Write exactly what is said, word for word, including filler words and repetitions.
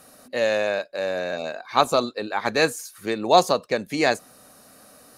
آآ آآ حصل الأحداث في الوسط كان فيها